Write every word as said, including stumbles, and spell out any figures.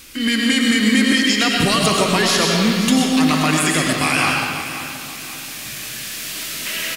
Mimi mimi inapoanza kwa maisha mtu anamalizika vibaya.